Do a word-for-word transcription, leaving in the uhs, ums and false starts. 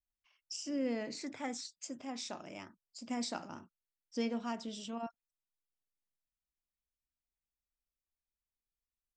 是是太是太少了呀，是太少了。所以的话，就是说，